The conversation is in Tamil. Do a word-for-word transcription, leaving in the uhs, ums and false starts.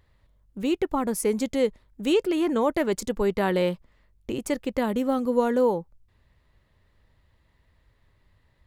வீட்டுப்பாடம் செஞ்சுட்டு வீட்லயே நோட்டை வச்சுட்டு போய்ட்டாளே, டீச்சர் கிட்ட அடி வாங்குவாளோ?